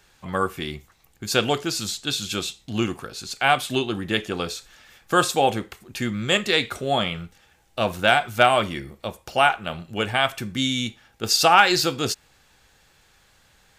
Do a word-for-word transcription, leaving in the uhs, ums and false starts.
Murphy, who said, look, this is this is just ludicrous. It's absolutely ridiculous. First of all, to to mint a coin of that value of platinum would have to be the size of the